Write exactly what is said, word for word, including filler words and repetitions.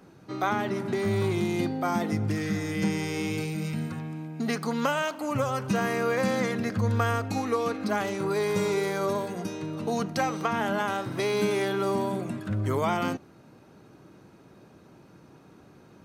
Party day, party day. Ndikumakulota iwe, ndikumakulota iwe. Utavala velo. Yo